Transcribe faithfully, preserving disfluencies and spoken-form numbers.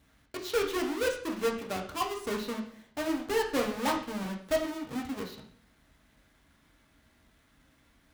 It showed you had missed the book about conversation and was therefore lacking in a feminine intuition.